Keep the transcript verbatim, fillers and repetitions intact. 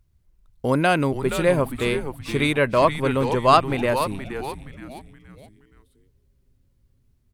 ਉਨ੍ਹਾਂ ਨੂੰ ਪਿਛਲੇ ਹਫ਼ਤੇ ਸ਼੍ਰੀ ਰਡੌਕ ਵੱਲੋਂ ਜਵਾਬ ਮਿਲਿਆ ਸੀ।